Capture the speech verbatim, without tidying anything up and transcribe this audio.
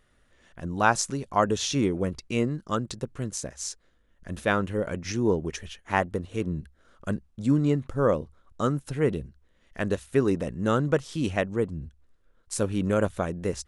And lastly Ardashir went in unto the princess, and found her a jewel which had been hidden, an union pearl unthridden, and a filly that none but he had ridden. So he notified this